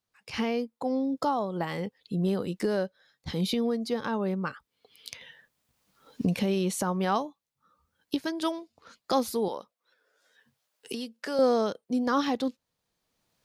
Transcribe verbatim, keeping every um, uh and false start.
打开公告栏，里面有一个腾讯问卷二维码，你可以扫描一分钟，告诉我一个你脑海中